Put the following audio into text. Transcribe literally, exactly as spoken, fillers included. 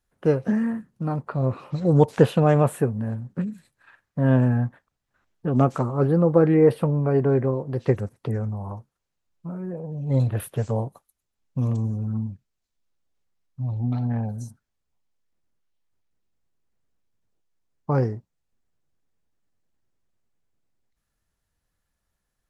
て、なんか思ってしまいますよね。ええ、いやなんか味のバリエーションがいろいろ出てるっていうのは、ええいいんですけど、うん、うんねはい。